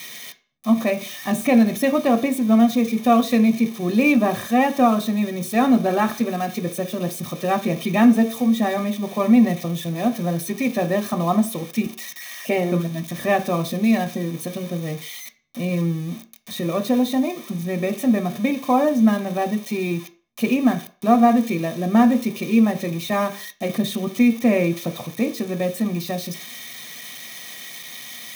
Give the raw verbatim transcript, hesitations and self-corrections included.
אוקיי, אז כן, אני פסיכותרפיסטית, זה אומר שיש לי תואר שני טיפולי, ואחרי התואר השני וניסיון, עוד הלכתי ולמדתי בית ספר לפסיכותרפיה, כי גם זה תחום שהיום יש בו כל מיני פרשנויות, אבל עשיתי את הדרך הנורא מסורתית. כן. זאת אומרת, אחרי התואר השני, הלכתי לבית ספר כזה של עוד שלוש שנים, ובעצם במקביל כל הזמן עבדתי כאימא, לא עבדתי, למדתי כאימא את הגישה ההיקשרותית התפתחותית, שזה בעצם גישה ש...